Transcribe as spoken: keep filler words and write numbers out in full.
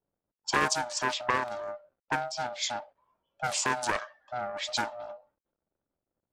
嘉靖三十八年，登进士，第三甲第五十九名。